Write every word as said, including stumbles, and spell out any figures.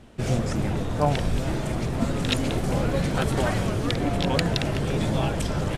どうも。